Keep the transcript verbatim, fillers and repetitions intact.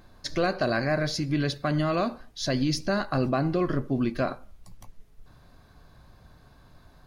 Esclata la Guerra Civil espanyola s'allista al bàndol republicà.